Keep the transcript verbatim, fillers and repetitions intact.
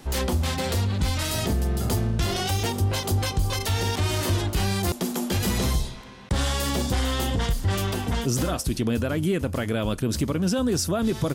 Здравствуйте, мои дорогие, это программа «Крымский пармезан», и с вами